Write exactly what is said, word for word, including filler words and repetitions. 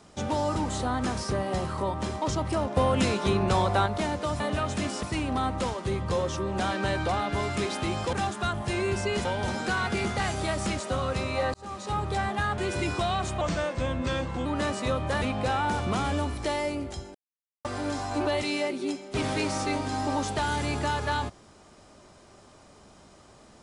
Μπορούσα να σε έχω όσο πιο πολύ γινόταν και το τέλος μισθήμα το δικό σου να είμαι το αποκλειστικό. Προσπαθήσεις κάτι τέτοιες ιστορίες όσο και να δυστυχώς ποτέ δεν έχουν αισιοτέλικα. Μάλλον φταίει η περίεργη η φύση που γουστάρει κατά